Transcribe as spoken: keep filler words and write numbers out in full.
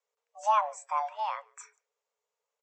Jämställdhet.